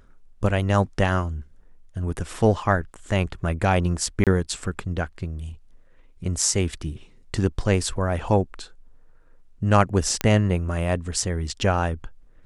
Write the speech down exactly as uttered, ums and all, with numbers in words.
But I knelt down, and with a full heart thanked my guiding spirits for conducting me in safety to the place where I hoped, notwithstanding my adversary's jibe,